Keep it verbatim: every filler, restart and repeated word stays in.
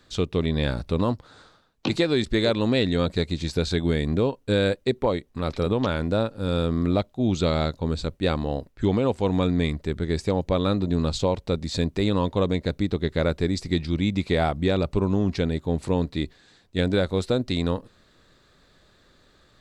sottolineato, no? Ti chiedo di spiegarlo meglio anche a chi ci sta seguendo. Eh, e poi un'altra domanda, ehm, l'accusa, come sappiamo, più o meno formalmente, perché stiamo parlando di una sorta di sentenza, io non ho ancora ben capito che caratteristiche giuridiche abbia la pronuncia nei confronti di Andrea Costantino.